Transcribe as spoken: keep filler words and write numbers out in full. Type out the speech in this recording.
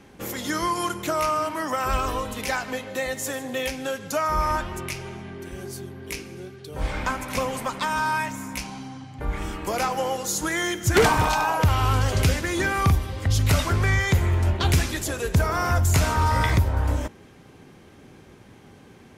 For you to come around, you got me dancing in the dark. Dancing in the dark. I close my eyes, but I won't sleep tonight. Baby, you should come with me. I'll take you to the dark side.